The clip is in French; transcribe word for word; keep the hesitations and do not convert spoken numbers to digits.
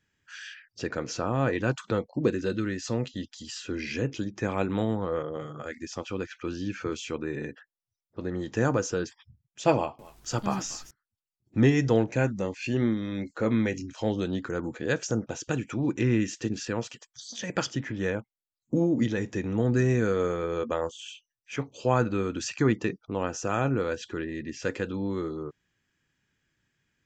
C'est comme ça et là, tout d'un coup, bah, des adolescents qui qui se jettent littéralement, heu, avec des ceintures d'explosifs, heu, sur des sur des militaires, bah, ça ça va, ça Mmh. passe. Mais dans le cadre d'un film comme Made in France de Nicolas Boukrieff, ça ne passe pas du tout et c'était une séance qui était très particulière, où il a été demandé, heu, ben, su surcroît de de sécurité dans la salle, à ce que les les sacs à dos, heu